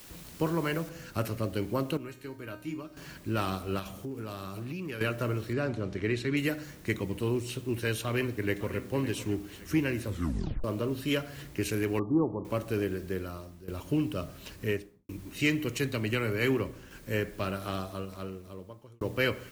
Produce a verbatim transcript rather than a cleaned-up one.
por lo menos hasta tanto en cuanto no esté operativa la, la, la línea de alta velocidad entre Antequera y Sevilla, que como todos ustedes saben que le corresponde su finalización a Andalucía, que se devolvió por parte de, de, la, de la Junta eh, ciento ochenta millones de euros eh, para, a, a, a los bancos europeos